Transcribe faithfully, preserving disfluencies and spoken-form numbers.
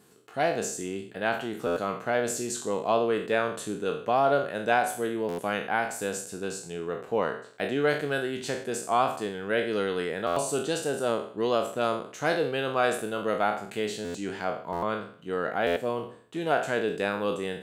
privacy, and after you click on privacy, scroll all the way down to the bottom, and that's where you will find access to this new report. I do recommend that you check this often and regularly, and also just as a rule of thumb, try to minimize the number of applications you have on your iPhone. Do not try to download the